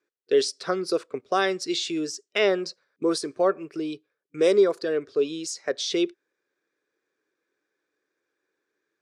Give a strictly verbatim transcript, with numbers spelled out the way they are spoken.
There's tons of compliance issues, and most importantly, many of their employees had shaped